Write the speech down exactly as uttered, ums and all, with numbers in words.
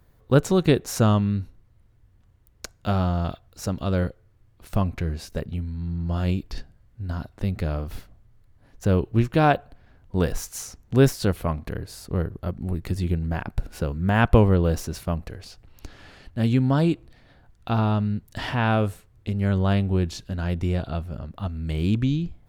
Let's look at some uh, some other functors that you might not think of. So we've got lists. Lists are functors, or uh, because you can map. So map over lists is functors. Now you might um, have in your language an idea of um, a maybe